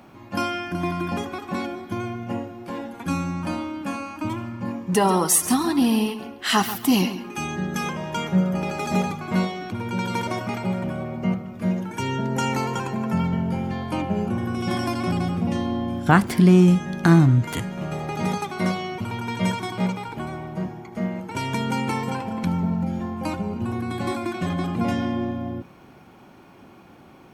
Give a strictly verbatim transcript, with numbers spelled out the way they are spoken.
داستان هفته. قتل عمد.